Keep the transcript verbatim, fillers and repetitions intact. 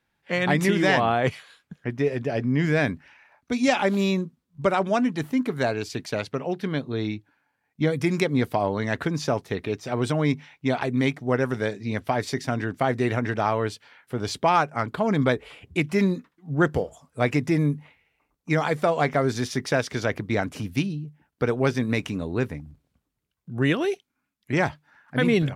I knew then. I did. I knew then. But yeah, I mean, but I wanted to think of that as success. But ultimately, you know, it didn't get me a following. I couldn't sell tickets. I was only, you know, I'd make whatever the, you know, five, six hundred, five to eight hundred dollars for the spot on Conan, but it didn't ripple. Like it didn't, you know, I felt like I was a success because I could be on T V, but it wasn't making a living. Really? Yeah. I mean, I mean